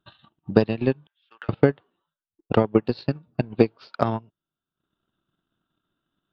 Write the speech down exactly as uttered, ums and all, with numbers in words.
Benylin, Sudafed, Robitussin, and Vicks, among